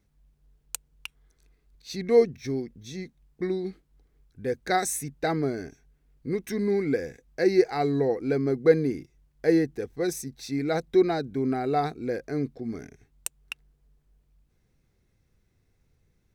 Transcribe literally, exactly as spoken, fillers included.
Tsi ɖo dzo dzikplu ɖeka si tame nutunu le eye alɔ le megbe nɛ eye teƒe si tsi la tona dona la le eŋkume.